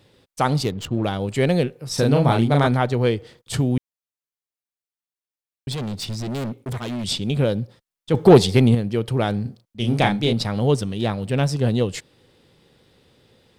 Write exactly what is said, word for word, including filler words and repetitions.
彰显出来。我觉得那个神通法力慢慢它就会出现，你其实你无法预期，你可能就过几天你可能就突然灵感变强了或怎么样，我觉得那是一个很有趣